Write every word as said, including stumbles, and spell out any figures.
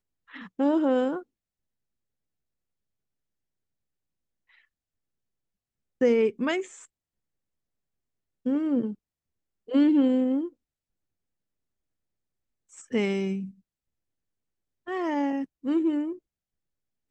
Aham, sei. Mas. Hum, uhum, sei. É, uhum.